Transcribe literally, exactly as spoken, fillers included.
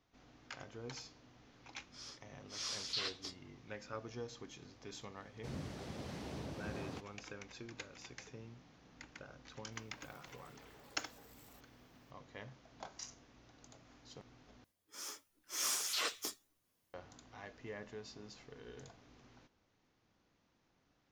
address, and let's enter the next hub address, which is this one right here. That is one seventy-two dot sixteen dot twenty dot one. Okay. So uh, I P addresses for